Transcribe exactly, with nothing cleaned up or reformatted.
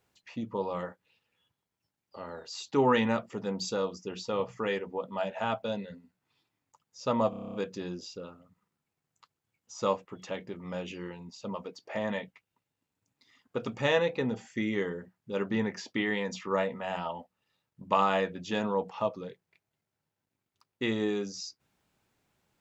people are are storing up for themselves. They're so afraid of what might happen, and some of it is uh, self-protective measure, and some of it's panic. But the panic and the fear that are being experienced right now by the general public is